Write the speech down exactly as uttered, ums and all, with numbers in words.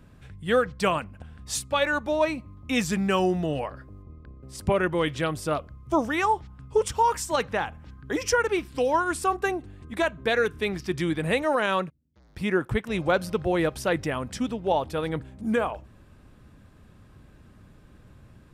You're done. Spider-Boy is no more. Spider-Boy jumps up. For real? Who talks like that? Are you trying to be Thor or something? You got better things to do than hang around. Peter quickly webs the boy upside down to the wall, telling him, no.